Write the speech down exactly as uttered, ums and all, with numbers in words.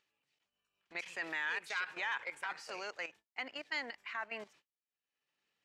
mix and match. Exactly. Yeah, exactly. Absolutely. And even having